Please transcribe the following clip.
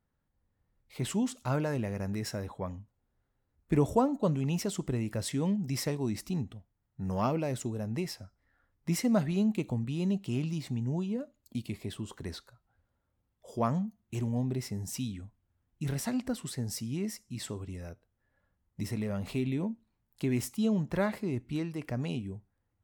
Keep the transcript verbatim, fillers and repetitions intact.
Jesús habla de la grandeza de Juan. Pero Juan, cuando inicia su predicación, dice algo distinto. No habla de su grandeza. Dice más bien que conviene que él disminuya y que Jesús crezca. Juan era un hombre sencillo y resalta su sencillez y sobriedad. Dice el Evangelio que vestía un traje de piel de camello